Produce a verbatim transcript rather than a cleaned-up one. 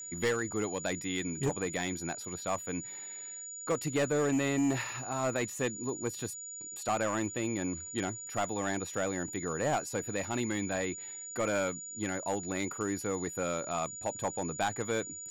very good at what they did and the yep. top of their games and that sort of stuff, and got together, and then uh, they said, look, let's just start our own thing and, you know, travel around Australia and figure it out. So for their honeymoon, they got a, you know, old Land Cruiser with a, a pop top on the back of it,